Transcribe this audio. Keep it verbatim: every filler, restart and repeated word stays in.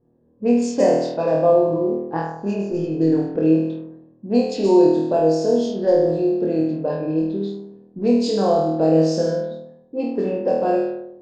vinte e sete para Bauru, Assis e Ribeirão Preto, vinte e oito para São José do Rio Preto e Barretos, vinte e nove para Santos e trinta para